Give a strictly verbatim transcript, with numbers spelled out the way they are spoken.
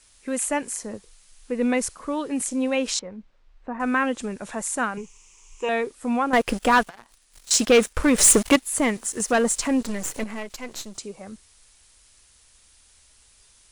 who was censured with the most cruel insinuation for her management of her son, though, from what I could gather, she gave proofs of good sense as well as tenderness in her attention to him.